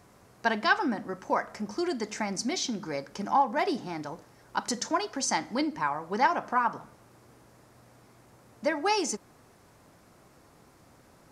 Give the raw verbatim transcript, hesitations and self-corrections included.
But a government report concluded the transmission grid can already handle up to twenty percent wind power without a problem. There are ways